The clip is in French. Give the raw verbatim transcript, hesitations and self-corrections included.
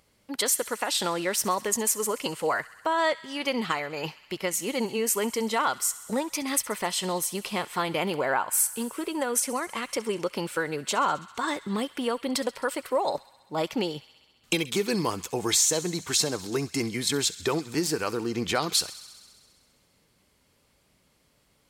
Just the professional your small business was looking for. But you didn't hire me because you didn't use LinkedIn Jobs. LinkedIn has professionals you can't find anywhere else, including those who aren't actively looking for a new job, but might be open to the perfect role, like me. In a given month, over seventy percent of LinkedIn users don't visit other leading job sites.